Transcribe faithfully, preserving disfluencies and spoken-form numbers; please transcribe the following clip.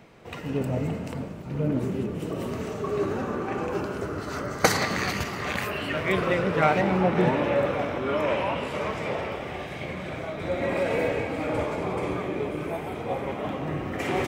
Luggage लेके जा रहे हैं हम अभी।